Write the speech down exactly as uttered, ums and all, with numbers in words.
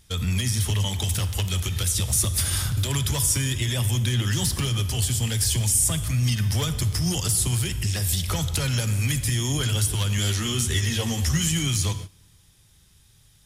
Mais il faudra encore faire preuve d'un peu de patience. Dans le Thouarcé et l'Hervaudais, le Lions Club poursuit son action cinq mille boîtes pour sauver la vie. Quant à la météo, elle restera nuageuse et légèrement pluvieuse.